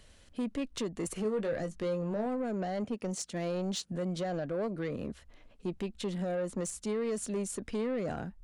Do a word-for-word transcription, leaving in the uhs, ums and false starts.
He pictured this Hilda as being more romantic and strange than Janet or Grieve. He pictured her as mysteriously superior,